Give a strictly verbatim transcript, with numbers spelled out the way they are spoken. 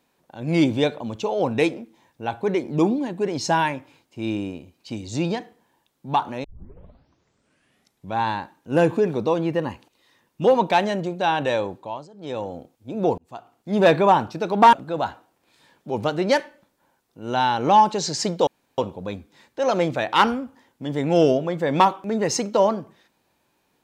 nghỉ việc ở một chỗ ổn định là quyết định đúng hay quyết định sai thì chỉ duy nhất bạn ấy. Và lời khuyên của tôi như thế này. Mỗi một cá nhân chúng ta đều có rất nhiều những bổn phận. Nhưng về cơ bản chúng ta có ba cơ bản. Bổn phận thứ nhất là lo cho sự sinh tồn của mình. Tức là mình phải ăn, mình phải ngủ, mình phải mặc, mình phải sinh tồn.